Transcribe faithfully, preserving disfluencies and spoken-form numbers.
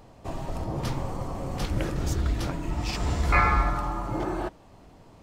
Это заклинание еще.